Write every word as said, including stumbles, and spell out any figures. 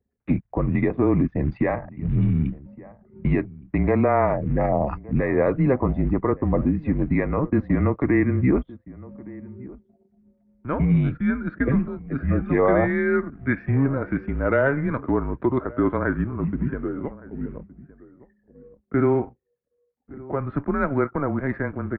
que cuando llegue a su adolescencia y, y ya tenga la, la, la edad y la conciencia para tomar decisiones, diga, no, decido no creer en Dios. No, y deciden, es que no, no, deciden no va... creer, deciden asesinar a alguien, aunque bueno, no todos los ateos son asesinos, no estoy diciendo eso, obvio no. Pero cuando se ponen a jugar con la Ouija y se dan cuenta